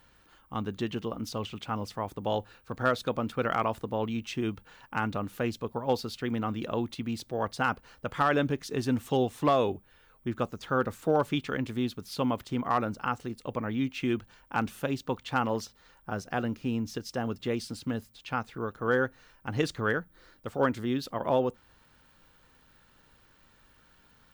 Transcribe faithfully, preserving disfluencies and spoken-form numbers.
on the digital and social channels for Off the Ball, for Periscope on Twitter at Off the Ball, YouTube and on Facebook. We're also streaming on the O T B Sports app. The Paralympics is in full flow. We've got the third of four feature interviews with some of Team Ireland's athletes up on our YouTube and Facebook channels as Ellen Keane sits down with Jason Smith to chat through her career and his career. The four interviews are all with